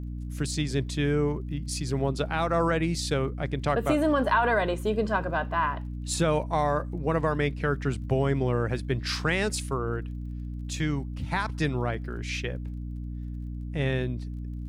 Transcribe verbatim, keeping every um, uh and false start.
for season two. Season one's out already, so I can talk but about... But season one's out already, so you can talk about that. So our one of our main characters, Boimler, has been transferred to Captain Riker's ship. And